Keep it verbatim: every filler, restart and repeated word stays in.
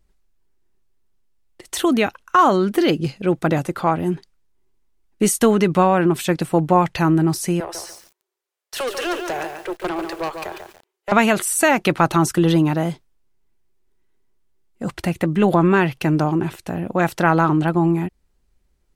Det trodde jag aldrig, ropade jag till Karin. Vi stod i baren och försökte få bartendern att se oss. Trodde du inte? Ropade hon tillbaka. Jag var helt säker på att han skulle ringa dig. Jag upptäckte blåmärken dagen efter och efter alla andra gånger.